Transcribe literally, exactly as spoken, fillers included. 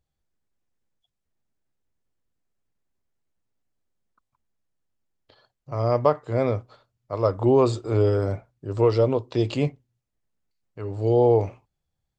Ah, bacana. Alagoas, é, eu vou já anotei aqui. Eu vou.